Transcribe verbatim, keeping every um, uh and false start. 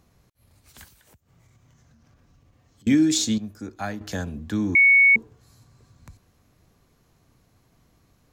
You think I can do?